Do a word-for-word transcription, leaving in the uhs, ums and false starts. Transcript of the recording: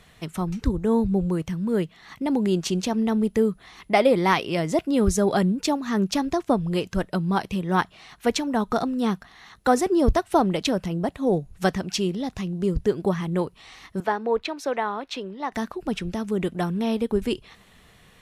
Giải phóng thủ đô mùng mười tháng mười năm một nghìn chín trăm năm mươi tư đã để lại rất nhiều dấu ấn trong hàng trăm tác phẩm nghệ thuật ở mọi thể loại, và trong đó có âm nhạc. Có rất nhiều tác phẩm đã trở thành bất hủ và thậm chí là thành biểu tượng của Hà Nội. Và một trong số đó chính là ca khúc mà chúng ta vừa được đón nghe đấy quý vị.